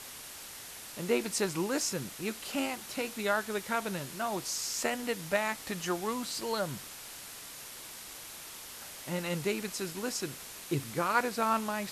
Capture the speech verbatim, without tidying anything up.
And David says, listen, you can't take the Ark of the Covenant. No, send it back to Jerusalem. And, and David says, listen, if God is on my